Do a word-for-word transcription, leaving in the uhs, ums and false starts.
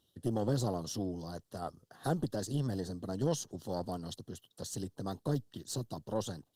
Timo Vesalan suulla, että hän pitäisi ihmeellisempänä, jos U F O-havainnoista pystyttäisiin selittämään kaikki sata prosenttia.